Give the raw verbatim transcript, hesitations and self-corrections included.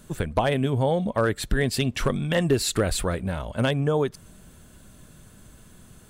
and buy a new home are experiencing tremendous stress right now. And I know it's